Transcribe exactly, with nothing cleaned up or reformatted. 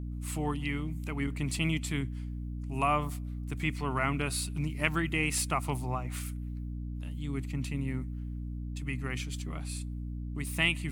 for you, that we would continue to love the people around us in the everyday stuff of life, that you would continue to be gracious to us. We thank you